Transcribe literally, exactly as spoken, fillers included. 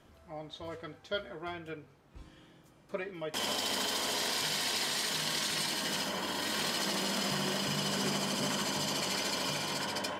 on so I can turn it around and put it in my truck.